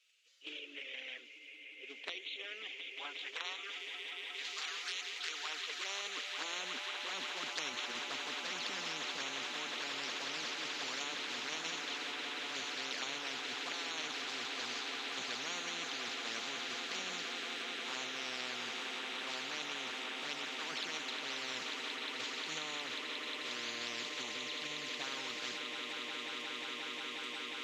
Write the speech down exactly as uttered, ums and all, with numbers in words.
in uh, education, once again, environment, once again, and transportation. Transportation is an important connector for us in Greenwich, with the I ninety-five, with the, with the Merit, with the Route fifteen, and um, there are many, many projects uh, still uh, to be seen how the